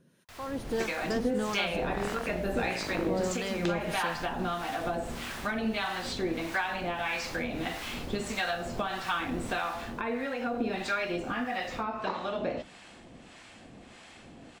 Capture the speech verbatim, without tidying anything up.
Forrester, to this day, I just look at this ice cream and it just takes me right back to that moment of us running down the street and grabbing that ice cream, and just, you know, that was fun times. So I really hope you enjoy these. I'm going to top them a little bit.